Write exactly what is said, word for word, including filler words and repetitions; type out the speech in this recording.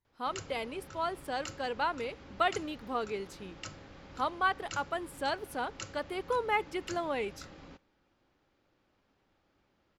हम tennis ball सर्व करबामे बड्ड नीक भऽ गेल छी। हम मात्र अपन सर्वसँ कतेको मैच जीतलहुँ अछि।